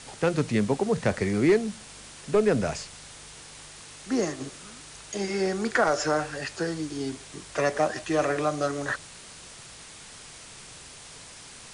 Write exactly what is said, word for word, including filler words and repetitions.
Tanto tiempo. ¿Cómo estás, querido? ¿Bien? ¿Dónde andás? Bien. Eh, en mi casa estoy, trata, estoy arreglando algunas cosas.